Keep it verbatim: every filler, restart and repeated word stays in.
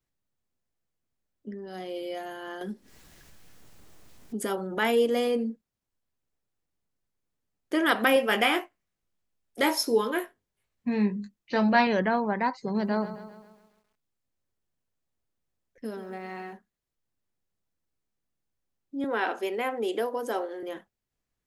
Người à, rồng bay lên, tức là bay và đáp, đáp xuống á. Ừ. Rồng bay ở đâu và đáp xuống ở đâu? Thường là, nhưng mà ở Việt Nam thì đâu có rồng nhỉ?